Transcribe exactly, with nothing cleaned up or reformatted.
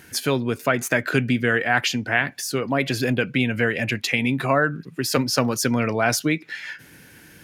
It's filled with fights that could be very action-packed, so it might just end up being a very entertaining card, some, somewhat similar to last week.